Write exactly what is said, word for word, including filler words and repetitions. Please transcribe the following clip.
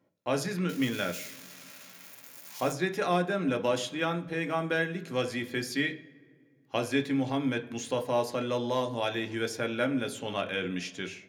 Aziz müminler, Hazreti Adem'le başlayan peygamberlik vazifesi, Hazreti Muhammed Mustafa sallallahu aleyhi ve sellem'le sona ermiştir.